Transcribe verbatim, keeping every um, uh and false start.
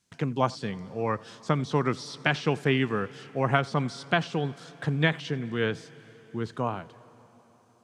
second blessing or some sort of special favor or have some special connection with, with God.